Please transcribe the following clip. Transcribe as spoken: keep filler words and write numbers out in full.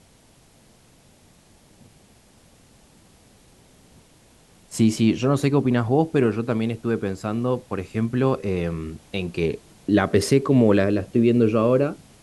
Sí, sí, yo no sé qué opinas vos, pero yo también estuve pensando, por ejemplo, em, en que la P C como la, la estoy viendo yo ahora,